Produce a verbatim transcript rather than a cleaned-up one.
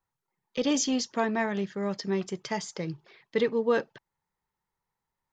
It is used primarily for automated testing, but it will work